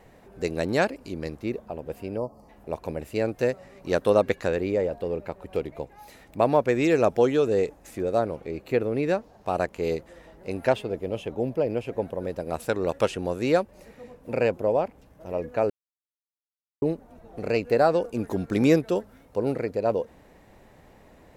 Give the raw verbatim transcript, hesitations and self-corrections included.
de engañar y mentir a los vecinos, los comerciantes y a toda pescadería y a todo el casco histórico. Vamos a pedir el apoyo de Ciudadanos e Izquierda Unida para que, en caso de que no se cumpla y no se comprometan a hacerlo en los próximos días, reprobar al alcalde por un reiterado incumplimiento, por un reiterado